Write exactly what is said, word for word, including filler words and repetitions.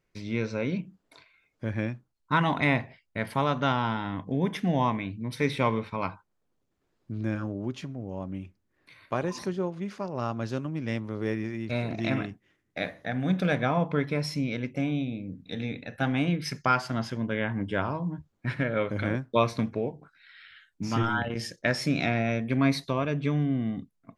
dias aí. Aham. Ah, não, é, é, fala da O Último Homem, não sei se já ouviu falar. Não, O Último Homem. Parece que eu já ouvi falar, mas eu não me lembro. Ele, É, é, ele... é, é muito legal porque, assim, ele tem, ele é- também se passa na Segunda Guerra Mundial, né? Eu ca- Aham. gosto um pouco, Sim. mas, assim, é de uma história de um,